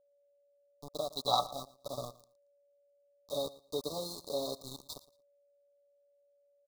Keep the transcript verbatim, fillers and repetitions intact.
pratica, eh, eh, vedrei eh, di